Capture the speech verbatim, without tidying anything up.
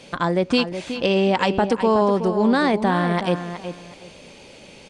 aldetik, e, aipatuko duguna eta... Et,